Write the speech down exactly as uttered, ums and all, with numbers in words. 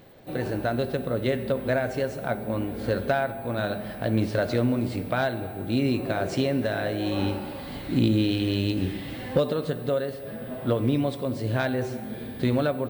Presentando este proyecto gracias a concertar con la administración municipal, jurídica, hacienda y, y otros sectores, los mismos concejales, tuvimos la oportunidad